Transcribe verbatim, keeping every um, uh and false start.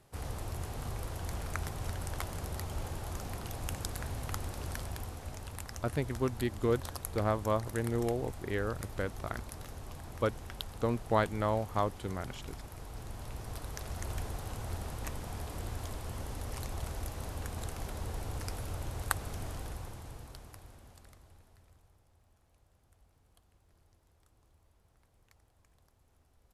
I think it would be good to have a renewal of air at bedtime, but don't quite know how to manage it.